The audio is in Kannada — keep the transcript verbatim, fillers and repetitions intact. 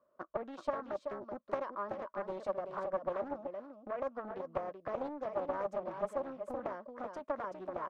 ಒಡಿಶಾ ಮತ್ತು ಉತ್ತರ ಆಂಧ್ರ ಪ್ರದೇಶದ ಭಾಗಗಳನ್ನು ಒಳಗೊಂಡಿದ್ದ ಕಳಿಂಗದ ರಾಜನ ಹೆಸರು ಕೂಡ ಖಚಿತವಾಗಿಲ್ಲ.